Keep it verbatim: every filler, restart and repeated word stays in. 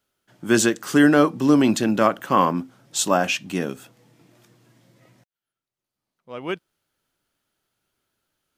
Visit clearnote bloomington dot com slash give. Well, I would